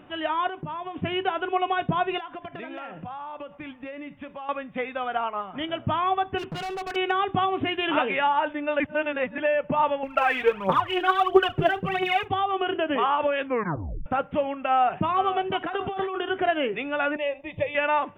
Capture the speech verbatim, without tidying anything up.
யாரும் பாவம் செய்து அதன் மூலமாய் பாவிகளாக்கப்பட்டதில்லை. பாவத்தில் ஜெனிச்சு பாவம் செய்தவரானா நீங்கள் பாவத்தில் பிறந்தபடியினால் பாவம் செய்தீர்கள். ஆகையால் നിങ്ങളുടെ பாவம் உண்டாയിരുന്നു. ஆகையால் உங்களுடைய பிறப்பிலேயே பாவம் இருந்தது. பாவம் என்ற தத்துவம் உண்டா? பாவம் என்ற கருப்பொருள் இருக்கிறது. நீங்கள் അതിനെ എന്ത് ചെയ്യണം?